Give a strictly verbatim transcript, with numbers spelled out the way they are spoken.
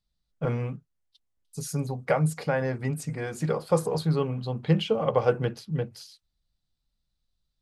Ähm, das sind so ganz kleine, winzige, sieht aus, fast aus wie so ein, so ein Pinscher, aber halt mit, mit